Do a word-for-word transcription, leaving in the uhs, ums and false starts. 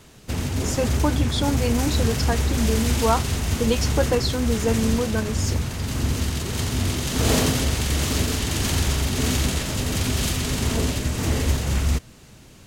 Cette production dénonce le trafic de l'ivoire et l'exploitation des animaux dans les cirques.